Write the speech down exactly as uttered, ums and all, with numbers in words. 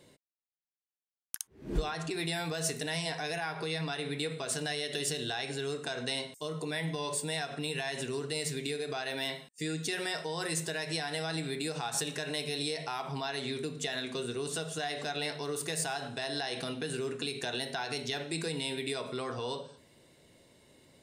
तो आज की वीडियो में बस इतना ही है। अगर आपको ये हमारी वीडियो पसंद आई है तो इसे लाइक ज़रूर कर दें और कमेंट बॉक्स में अपनी राय ज़रूर दें इस वीडियो के बारे में। फ्यूचर में और इस तरह की आने वाली वीडियो हासिल करने के लिए आप हमारे यूट्यूब चैनल को ज़रूर सब्सक्राइब कर लें और उसके साथ बेल आइकॉन पर ज़रूर क्लिक कर लें ताकि जब भी कोई नई वीडियो अपलोड हो